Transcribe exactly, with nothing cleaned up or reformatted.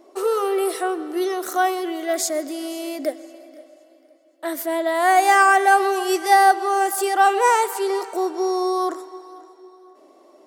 لحب الخير لشديد أفلا يعلم إذا بعثر ما في القبور